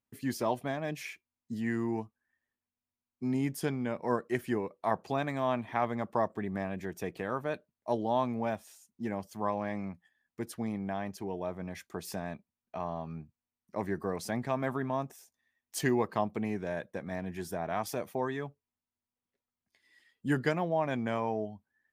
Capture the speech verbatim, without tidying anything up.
if you self-manage, you need to know, or if you are planning on having a property manager take care of it, along with, you know, throwing between nine to eleven-ish percent um, of your gross income every month to a company that that manages that asset for you, you're going to want to know